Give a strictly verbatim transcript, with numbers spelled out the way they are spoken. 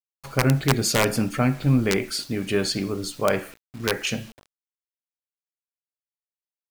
currently resides in Franklin Lakes, New Jersey with his wife, Gretchen.